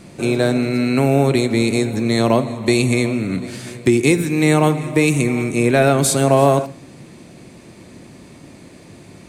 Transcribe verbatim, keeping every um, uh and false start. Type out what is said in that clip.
إلى النور بإذن ربهم بإذن ربهم إلى صراط